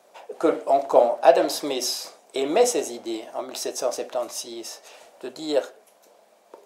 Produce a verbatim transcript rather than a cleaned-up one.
que quand Adam Smith émet ces idées en mille sept cent soixante-seize, de dire